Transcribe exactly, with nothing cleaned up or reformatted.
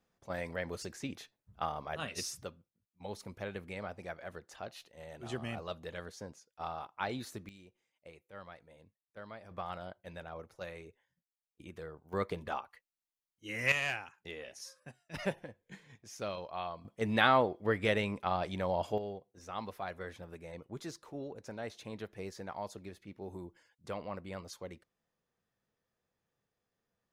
playing Rainbow Six Siege. Um, I, nice. It's the most competitive game I think I've ever touched, and Who's your uh, main? I loved it ever since. Uh, I used to be a Thermite main, Thermite, Hibana, and then I would play either Rook and Doc. Yeah. Yes. So, um, and now we're getting, uh, you know, a whole zombified version of the game, which is cool. It's a nice change of pace, and it also gives people who don't want to be on the sweaty